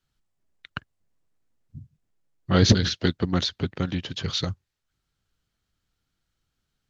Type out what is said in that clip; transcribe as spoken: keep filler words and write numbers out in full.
Ouais, c'est vrai que ça peut être pas mal, ça peut être mal du tout de faire ça.